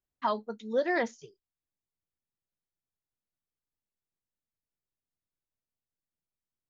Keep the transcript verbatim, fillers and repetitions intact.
help with literacy.